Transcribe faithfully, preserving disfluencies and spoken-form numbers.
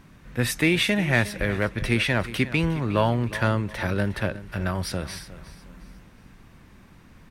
The station has a reputation of keeping long-term talented announcers.